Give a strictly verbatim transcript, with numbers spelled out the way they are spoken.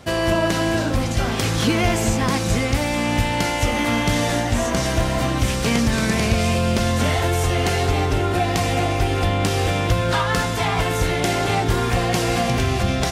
Yes, I dance in the rain. Dancing in the rain. I'm dancing in the rain.